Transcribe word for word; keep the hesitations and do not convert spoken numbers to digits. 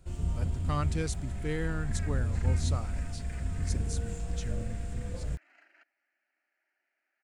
Let the contest be fair and square on both sides, said Smith, the chairman.